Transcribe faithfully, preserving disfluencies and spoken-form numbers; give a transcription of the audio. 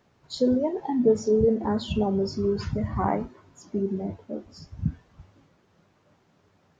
Chilean and Brazilian astronomers use their high-speed networks.